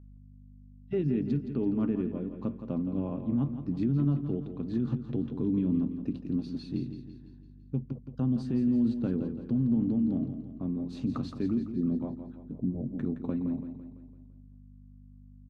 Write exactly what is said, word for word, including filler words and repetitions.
せいぜいじゅっ頭生まれればよかったんが、今ってじゅうなな頭とかじゅうはち頭とか産むようになってきてますし、やっぱ豚の性能自体はどんどんどんどんあの進化してるっていうのが、この業界の